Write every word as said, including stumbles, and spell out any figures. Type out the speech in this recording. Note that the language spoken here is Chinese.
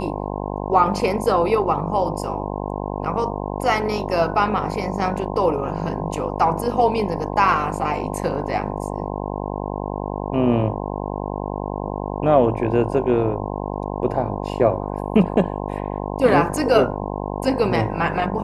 往前走又往后走，然后在那个斑马线上就逗留了很久，导致后面整个大塞车这样子。嗯，那我觉得这个不太好笑。对啦，这个这个蛮蛮蛮不